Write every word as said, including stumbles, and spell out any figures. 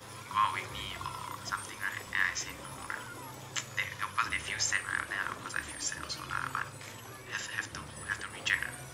go out with me or something, right? And I say no, right? They, of course they feel sad, right? Then of course I feel sad also lah, but have have to have to reject. Right?